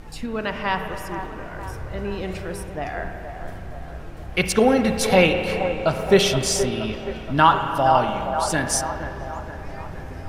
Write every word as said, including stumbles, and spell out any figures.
Two and a half receiving yards. Any interest there? It's going to take efficiency, not volume, since